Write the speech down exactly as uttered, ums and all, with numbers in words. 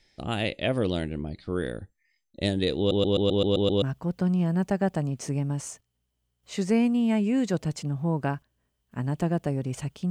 I ever learned in my career. And it was 誠にあなた方に告げます。酒税人や遊女たちの方があなた方より先